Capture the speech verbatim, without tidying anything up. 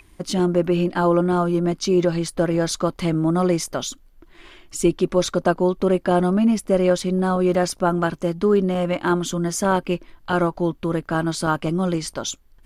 Jambebihin aulo naujime chiido-historioskot hemmunolistos. Sikki poskota kulttuurikaano ministerioshin naujidas pangvarte duineeve amsunne saaki aro kulttuurikaano saakengolistos.